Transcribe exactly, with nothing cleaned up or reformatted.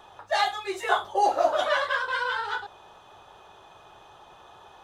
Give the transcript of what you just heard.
ใช่ต้องมีเชือกผูก